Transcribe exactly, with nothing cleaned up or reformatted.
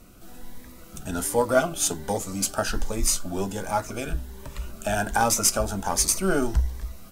in the foreground, so both of these pressure plates will get activated. And as the skeleton passes through,